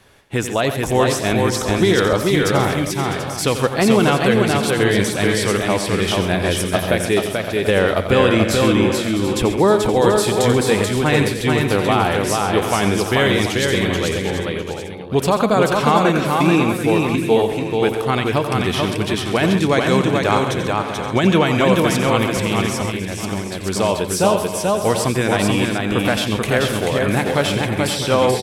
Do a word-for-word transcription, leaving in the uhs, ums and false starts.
his life course and his career a few times. So for anyone out there who's experienced any sort of health condition that has affected their ability to to work or to do what they had planned to do with their lives, you'll find this very interesting and relatable. We'll talk about a common theme for people with chronic health conditions, which is when do I go to the doctor? When do I know if this chronic pain is something that's going to resolve itself or something that I need professional care for? And that question can be so